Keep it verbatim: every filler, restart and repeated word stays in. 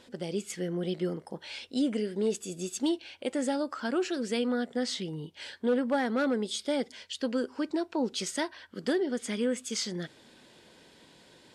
подарить своему ребенку. Игры вместе с детьми – это залог хороших взаимоотношений. Но любая мама мечтает, чтобы хоть на полчаса в доме воцарилась тишина.